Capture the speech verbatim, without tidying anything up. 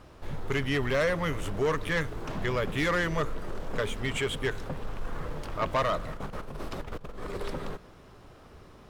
предъявляемых в сборке пилотируемых космических аппаратов.